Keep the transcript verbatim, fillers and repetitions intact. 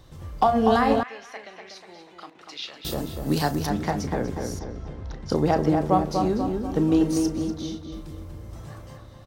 Unlike the secondary school competition, we have three categories. So we have the impromptu, the main speech,